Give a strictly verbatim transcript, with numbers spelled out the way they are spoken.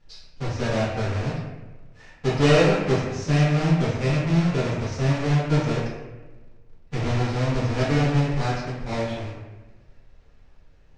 What's that after a minute? The day is the same length as anything that is the same length as it. It will resume as never-ending plastic polishing.